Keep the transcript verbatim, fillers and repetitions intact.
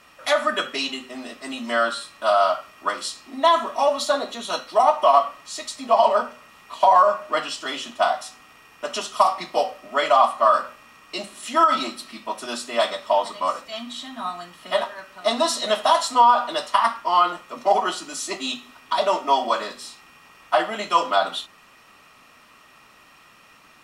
ever debated in any mayor's uh, race. Never. All of a sudden, it just a dropped off sixty dollar car registration tax that just caught people right off guard. Infuriates people to this day. I get calls an about extension, it. All in favor and, of and this, and if that's not an attack on the motorists of the city, I don't know what is. I really don't, Madam Speaker.